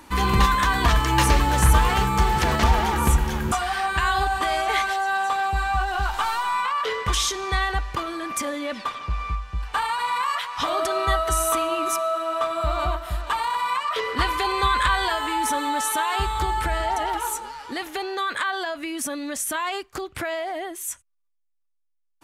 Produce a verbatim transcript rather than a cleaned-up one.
Recycle press.